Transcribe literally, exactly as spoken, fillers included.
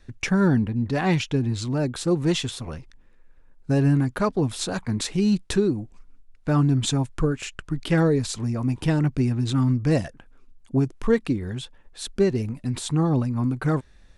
turned and dashed at his leg so viciously that in a couple of seconds he, too, found himself perched precariously on the canopy of his own bed, with Prick Ears spitting and snarling on the cover.